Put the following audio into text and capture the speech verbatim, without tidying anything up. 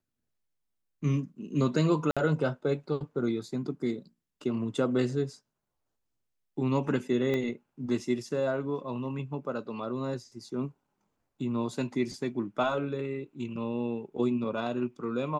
Mm, No tengo claro en qué aspectos, pero yo siento que, que muchas veces uno prefiere decirse algo a uno mismo para tomar una decisión y no sentirse culpable y no o ignorar el problema